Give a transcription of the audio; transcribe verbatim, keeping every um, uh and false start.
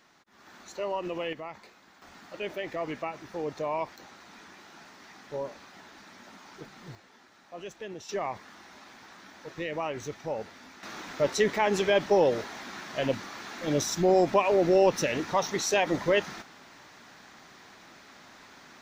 Still on the way back. I don't think I'll be back before dark, but I've just been in the shop up here while it was a pub. Got two cans of Red Bull and a, and a small bottle of water, and it cost me seven quid.